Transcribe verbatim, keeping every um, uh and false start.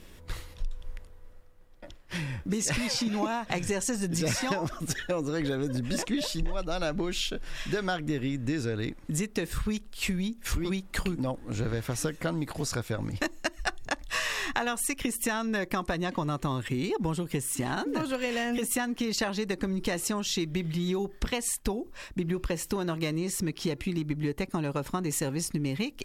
Biscuit chinois, exercice de diction. On dirait que j'avais du biscuit chinois dans la bouche de Marc Derry. Désolé. Dites fruits cuits, fruits, fruits crus. Non, je vais faire ça quand le micro sera fermé. Alors, c'est Christiane Campagna qu'on entend rire. Bonjour, Christiane. Bonjour, Hélène. Christiane qui est chargée de communication chez Biblio Presto. Biblio Presto, un organisme qui appuie les bibliothèques en leur offrant des services numériques.